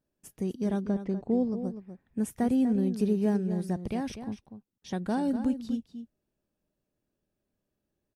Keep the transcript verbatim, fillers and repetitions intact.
и рогатые головы, на старинную деревянную запряжку шагают быки.